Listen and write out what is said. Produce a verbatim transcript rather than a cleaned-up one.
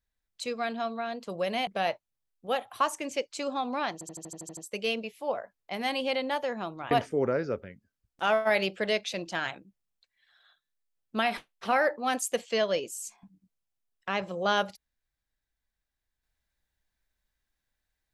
two-run home run to win it. But what Hoskins hit two home runs the game before, and then he hit another home run. In four days, I think. Alrighty, prediction time. My heart wants the Phillies. I've loved